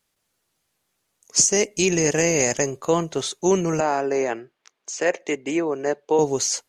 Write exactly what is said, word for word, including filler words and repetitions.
Se ili ree renkontos unu la alian, certe Dio ne povus